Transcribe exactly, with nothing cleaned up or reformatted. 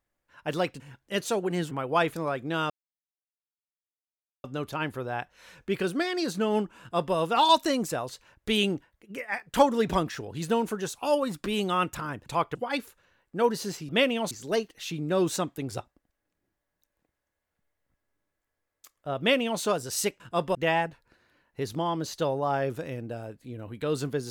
I'd like to. And so when his, my wife, and they're like, no, no time for that. Because Manny is known above all things else being totally punctual. He's known for just always being on time. Talk to wife, notices he, Manny also, he's late. She knows something's up. Uh, Manny also has a sick above dad. His mom is still alive, and, uh, you know, he goes and visits